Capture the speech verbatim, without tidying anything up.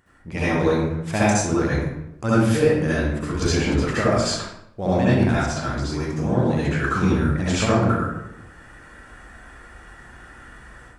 Gambling, fast living, unfit men for positions of trust, while many pastimes leave the moral nature cleaner and stronger.